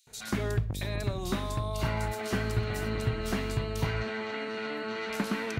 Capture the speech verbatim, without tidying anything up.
skirt and a long